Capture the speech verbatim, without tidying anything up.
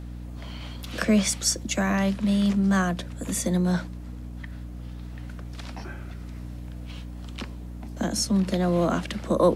Crisps drive me mad at the cinema. That's something I won't have to put up